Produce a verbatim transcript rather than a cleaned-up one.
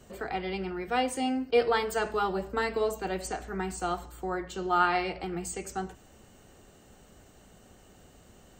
for editing and revising. It lines up well with my goals that I've set for myself for July and my six month